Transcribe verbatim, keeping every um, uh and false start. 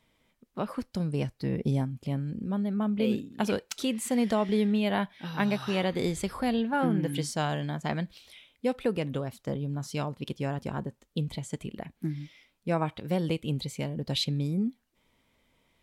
vad sjutton vet du egentligen? Man, man blir, alltså, kidsen idag blir ju mera oh. engagerade i sig själva mm. under frisörerna. Så här. Men jag pluggade då efter gymnasialt, vilket gör att jag hade ett intresse till det. Mm. Jag har varit väldigt intresserad av kemin.